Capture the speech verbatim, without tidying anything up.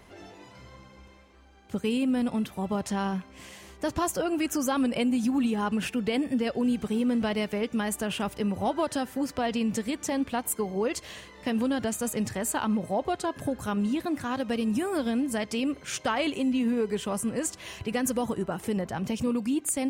Bremen und Roboter. Das passt irgendwie zusammen. Ende Juli haben Studenten der Uni Bremen bei der Weltmeisterschaft im Roboterfußball den dritten Platz geholt. Kein Wunder, dass das Interesse am Roboterprogrammieren gerade bei den Jüngeren seitdem steil in die Höhe geschossen ist. Die ganze Woche über findet am Technologiezentrum